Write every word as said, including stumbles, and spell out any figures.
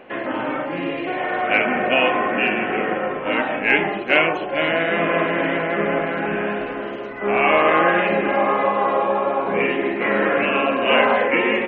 And not neither again shall stand. I know the eternal life.